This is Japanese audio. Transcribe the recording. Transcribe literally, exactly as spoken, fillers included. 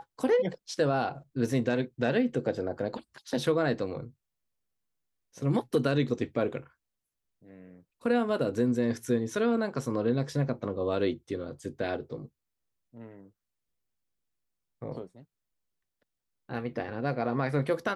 これに関しては別にだる、だるいとかじゃなくない。これに関してはしょうがないと思う。そのもっとだるいこといっぱいあるから。うん、これはまだ全然普通に、それはなんかその連絡しなかったのが悪いっていうのは絶対あると思う。うん。そうですね。あ、みたいな。だからまあその極端